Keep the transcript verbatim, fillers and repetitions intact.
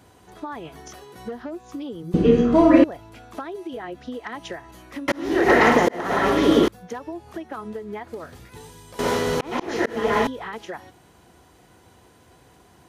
Client. The host's name is Corey. Find the I P address. Computer access I P. Double-click on the network. Enter the I P address.